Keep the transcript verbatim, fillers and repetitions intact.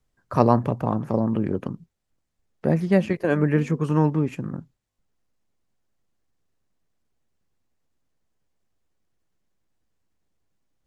Kalan papağan falan duyuyordum. Belki gerçekten ömürleri çok uzun olduğu için mi?